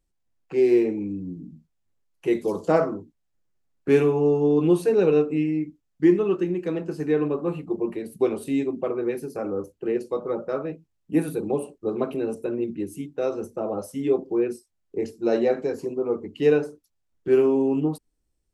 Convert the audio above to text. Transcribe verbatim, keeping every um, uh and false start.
que, que cortarlo. Pero no sé, la verdad, y viéndolo técnicamente sería lo más lógico, porque, bueno, sí he ido un par de veces a las tres, cuatro de la tarde, y eso es hermoso. Las máquinas están limpiecitas, está vacío, puedes explayarte haciendo lo que quieras, pero no